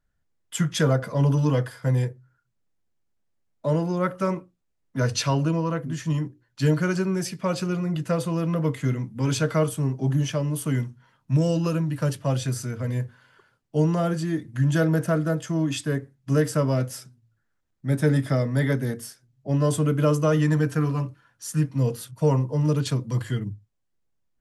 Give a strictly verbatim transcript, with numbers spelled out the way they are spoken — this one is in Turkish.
Türkçe rock, Anadolu rock. Hani Anadolu rock'tan ya çaldığım olarak düşüneyim. Cem Karaca'nın eski parçalarının gitar sololarına bakıyorum. Barış Akarsu'nun, O Gün Şanlısoy'un, Moğolların birkaç parçası. Hani onun harici güncel metalden çoğu işte Black Sabbath, Metallica, Megadeth. Ondan sonra biraz daha yeni metal olan Slipknot, Korn onlara çal- bakıyorum.